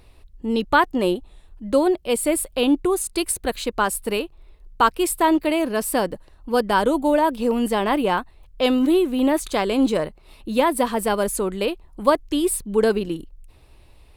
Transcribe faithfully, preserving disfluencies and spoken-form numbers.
निपातने दोन SS N two sticks प्रक्षेपास्त्रे, पाकिस्तानकडे रसद व दारुगोळा घेऊन जाणाऱ्या एमव्ही व्हीनस चॅलेंजर या जहाजावर सोडले व तीस बुडविली.